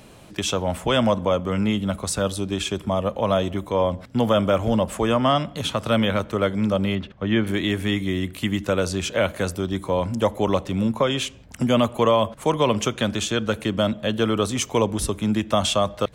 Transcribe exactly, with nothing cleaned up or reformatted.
van folyamatban, ebből négynek a szerződését már aláírjuk a november hónap folyamán, és hát remélhetőleg mind a négy a jövő év végéig kivitelezés elkezdődik a gyakorlati munka is. Ugyanakkor a forgalomcsökkentés érdekében egyelőre az iskolabuszok indítását